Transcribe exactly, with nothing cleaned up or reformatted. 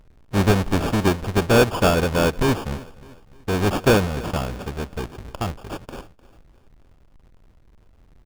He then proceeded to the bedside of that patient. There were still no signs of approaching consciousness.